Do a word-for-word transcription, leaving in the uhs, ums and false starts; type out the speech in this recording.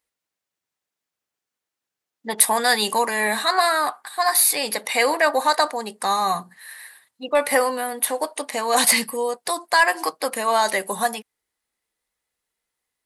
근데 저는 이거를 하나, 하나씩 이제 배우려고 하다 보니까 이걸 배우면 저것도 배워야 되고 또 다른 것도 배워야 되고 하니까